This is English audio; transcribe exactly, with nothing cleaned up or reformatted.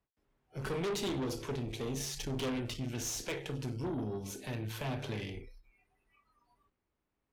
A committee was put in place to guarantee respect of the rules and fair play.